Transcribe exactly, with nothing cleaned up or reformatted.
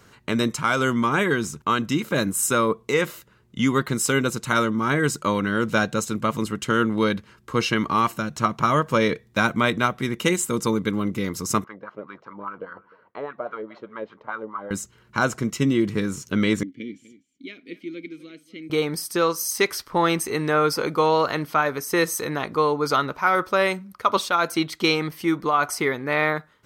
and then Tyler Myers on defense. So if you were concerned as a Tyler Myers owner that Dustin Byfuglien's return would push him off that top power play, that might not be the case, though it's only been one game, so something definitely to monitor. And by the way, we should mention Tyler Myers has continued his amazing pace. Yeah, if you look at his last ten games, still six points in those, a goal and five assists, and that goal was on the power play. Couple shots each game, few blocks here and there.